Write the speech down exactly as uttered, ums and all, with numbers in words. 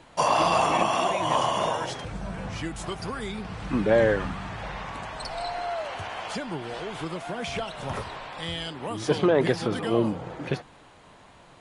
Shoots the three. There. Timberwolves with a fresh shot clock. And Russell this man gets his own.